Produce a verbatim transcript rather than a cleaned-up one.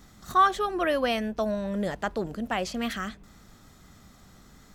ข้อช่วงบริเวณตรงเหนือตาตุ่มขึ้นไปใช่ไหมคะ